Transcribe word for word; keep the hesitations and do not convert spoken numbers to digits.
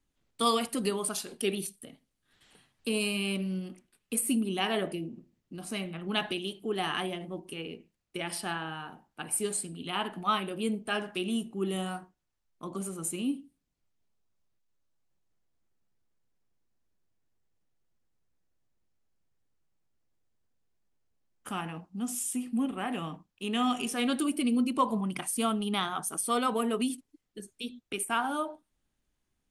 todo esto que vos hay- que viste. Eh, ¿es similar a lo que, no sé, en alguna película hay algo que te haya parecido similar? Como, ay, lo vi en tal película o cosas así. Claro, no sé, es muy raro. Y no, y, o sea, y no tuviste ningún tipo de comunicación ni nada. O sea, solo vos lo viste, te sentís pesado.